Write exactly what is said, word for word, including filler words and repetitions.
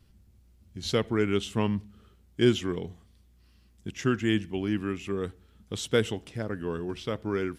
He separated us from Israel. The church-age believers are a, a special category. We're separated